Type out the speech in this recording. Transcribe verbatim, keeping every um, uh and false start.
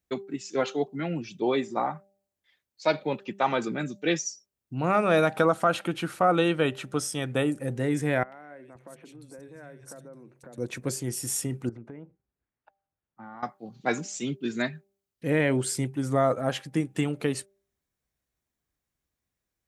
Eu, eu acho que eu vou comer uns dois lá. Sabe quanto que tá mais ou menos o preço? Mano, é naquela faixa que eu te falei, velho. Tipo assim, é dez, é dez reais, na faixa dos dez reais cada, cada. Tipo assim, esse simples, não tem? Ah, pô, mas um simples, né? É, o simples lá. Acho que tem, tem um que é.